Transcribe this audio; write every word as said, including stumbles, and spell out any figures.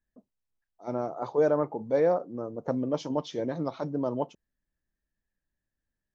انا اخويا رمى الكوبايه، ما ما كملناش الماتش يعني، احنا لحد ما الماتش